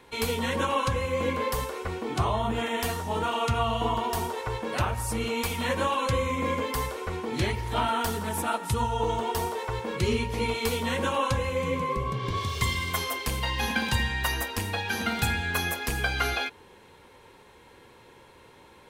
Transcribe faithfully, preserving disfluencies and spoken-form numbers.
این داری نام خدا را در سینه داری، یک قلب سبز و بیکینه داری.